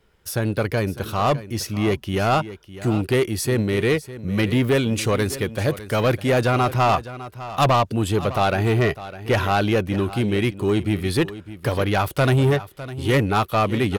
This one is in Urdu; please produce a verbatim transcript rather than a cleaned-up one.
سینٹر کا انتخاب اس لیے کیا کیونکہ اسے میرے میڈیویل انشورنس کے تحت کور کیا جانا تھا۔ اب آپ مجھے بتا رہے ہیں کہ حالیہ دنوں کی میری کوئی بھی وزٹ کور یافتہ نہیں ہے۔ یہ ناقابل